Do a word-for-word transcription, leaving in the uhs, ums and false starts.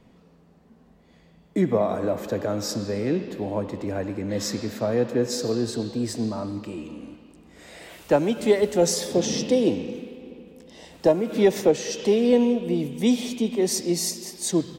Überall auf der ganzen Welt, wo heute die Heilige Messe gefeiert wird, soll es um diesen Mann gehen. Damit wir etwas verstehen, damit wir verstehen, wie wichtig es ist, zu